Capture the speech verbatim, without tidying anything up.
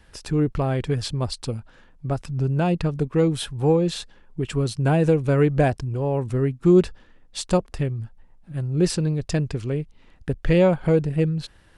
to reply to his master, but the Knight of the Grove's voice, which was neither very bad nor very good, stopped him, and listening attentively, the pair heard him